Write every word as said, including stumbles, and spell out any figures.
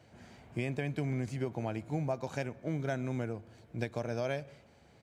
Evidentemente un municipio como Alicún va a acoger un gran número de corredores